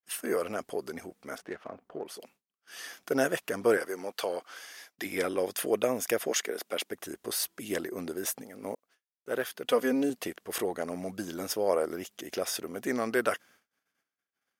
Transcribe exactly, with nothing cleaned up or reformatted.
så gör den här podden ihop med Stefan Paulsson. Den här veckan börjar vi med att ta del av två danska forskares perspektiv på spel i undervisningen. Och därefter tar vi en ny titt på frågan om mobilens vara eller icke i klassrummet innan det är dags.